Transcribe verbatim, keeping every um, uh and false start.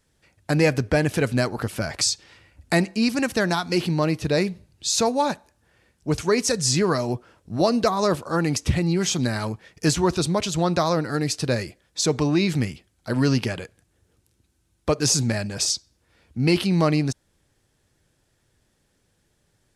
and they have the benefit of network effects. And even if they're not making money today, so what? With rates at zero, one dollar of earnings ten years from now is worth as much as one dollar in earnings today. So believe me, I really get it. But this is madness. Making money in the